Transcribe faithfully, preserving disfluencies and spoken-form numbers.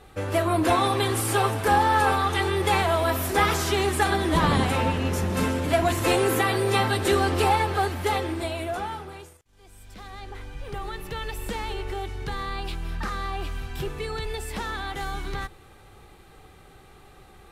There were moments of gold and there were flashes of light. There were things I'd never do again, but then they'd always. This time, no one's gonna say goodbye. I keep you in this heart of mine.